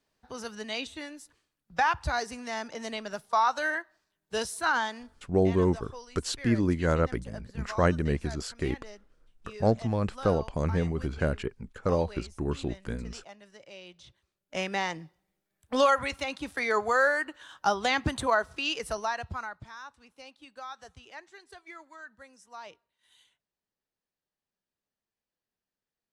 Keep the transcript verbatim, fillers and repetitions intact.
of the nations, baptizing them in the name of the Father, the Son, rolled over, but speedily got up again and tried to make his escape. But Altamont fell upon him with his hatchet and cut off his dorsal fins. Amen. Lord, we thank you for your word, a lamp unto our feet. It's a light upon our path. We thank you, God, that the entrance of your word brings light.